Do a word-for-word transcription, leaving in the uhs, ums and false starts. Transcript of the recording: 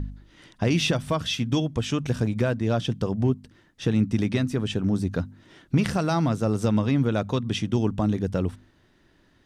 האיש שהפך שידור פשוט לחגיגה אדירה של תרבות, של אינטליגנציה ושל מוזיקה. מי חלם אז על זמרים ולהקות בשידור אולפן ליגת האלופות?